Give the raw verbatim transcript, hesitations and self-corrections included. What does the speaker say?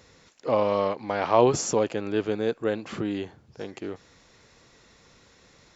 Uh, my house so I can live in it rent free. Thank you.